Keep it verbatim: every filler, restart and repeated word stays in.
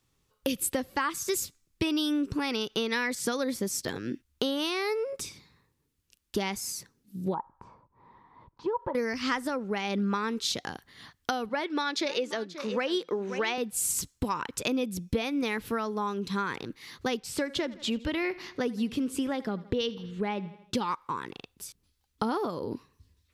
It's the fastest spinning planet in our solar system. And guess what? Jupiter has a red mancha. A red mancha red is mancha a great is a great red spot, and it's been there for a long time. Like, search up Jupiter, like, you can see, like, a big red dot on it. Oh.